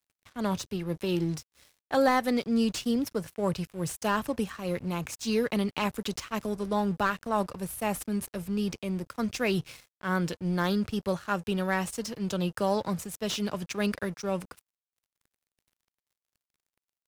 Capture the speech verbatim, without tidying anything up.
cannot be revealed. Eleven new teams with forty-four staff will be hired next year in an effort to tackle the long backlog of assessments of need in the country. And nine people have been arrested in Donegal on suspicion of drink or drug